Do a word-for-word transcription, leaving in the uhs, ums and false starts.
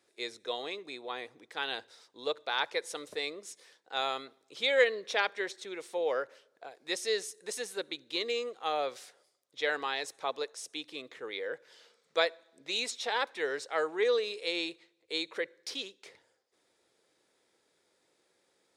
is going. We want, we kind of look back at some things. Um, here in chapters two to four, uh, this is this is the beginning of Jeremiah's public speaking career. But these chapters are really a, a critique